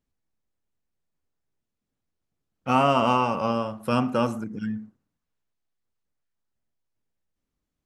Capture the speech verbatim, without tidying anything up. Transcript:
اه اه اه فهمت قصدك، ايوه.